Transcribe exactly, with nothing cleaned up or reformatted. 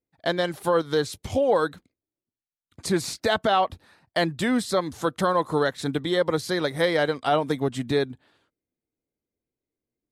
And then for this Porg to step out and do some fraternal correction, to be able to say like, hey, I don't, I don't think what you did